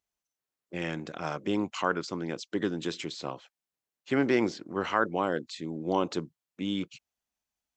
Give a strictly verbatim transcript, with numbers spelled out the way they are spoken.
and uh, being part of something that's bigger than just yourself. Human beings, we're hardwired to want to be